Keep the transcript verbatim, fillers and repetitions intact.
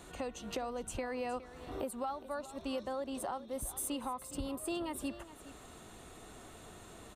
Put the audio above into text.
Coach Joe Laterio is well versed with the abilities of this Seahawks team, seeing as he